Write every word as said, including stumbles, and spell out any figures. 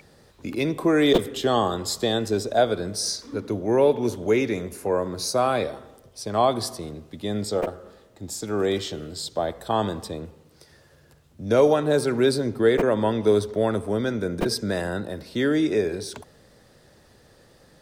The inquiry of John stands as evidence that the world was waiting for a Messiah. Saint Augustine begins our considerations by commenting, "No one has arisen greater among those born of women than this man, and here he is,